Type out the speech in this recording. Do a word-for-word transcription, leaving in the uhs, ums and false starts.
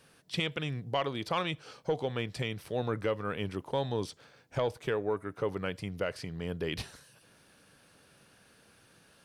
Championing bodily autonomy, Hochul maintained former Governor Andrew Cuomo's healthcare worker COVID nineteen vaccine mandate.